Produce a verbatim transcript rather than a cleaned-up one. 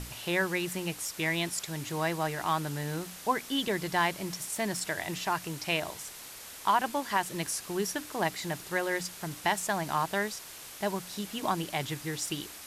hair-raising experience to enjoy while you're on the move, or eager to dive into sinister and shocking tales, Audible has an exclusive collection of thrillers from best-selling authors that will keep you on the edge of your seat.